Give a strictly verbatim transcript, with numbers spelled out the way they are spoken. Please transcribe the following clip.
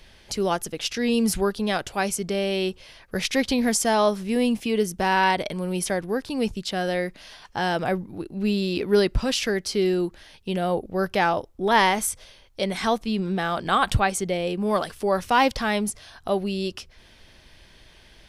to lots of extremes, working out twice a day, restricting herself, viewing food as bad. And when we started working with each other, um, I, we really pushed her to, you know, work out less in a healthy amount, not twice a day, more like four or five times a week.